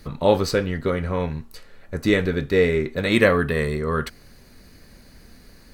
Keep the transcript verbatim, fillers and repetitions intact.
all of a sudden you're going home at the end of a day, an eight-hour day, or a